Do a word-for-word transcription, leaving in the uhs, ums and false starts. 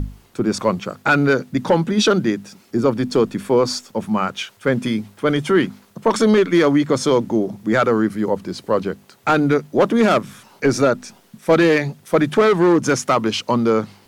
to this contract. And uh, the completion date is of the thirty-first of March, twenty twenty-three. Approximately a week or so ago, we had a review of this project. And uh, what we have is that for the, for the twelve roads established under